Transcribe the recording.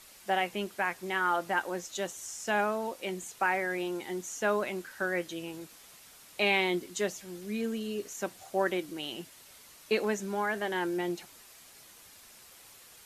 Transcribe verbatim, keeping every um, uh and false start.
that I think back now that was just so inspiring and so encouraging and just really supported me. It was more than a mentor.